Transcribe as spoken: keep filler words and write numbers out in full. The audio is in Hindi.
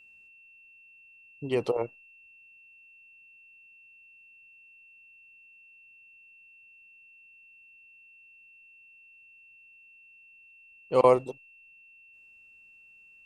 ये तो है। और